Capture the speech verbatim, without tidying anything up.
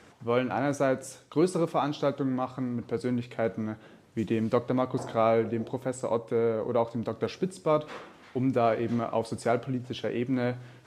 Wir wollen einerseits größere Veranstaltungen machen mit Persönlichkeiten wie dem Doktor Markus Krall, dem Professor Otte oder auch dem Doktor Spitzbart, um da eben auf sozialpolitischer Ebene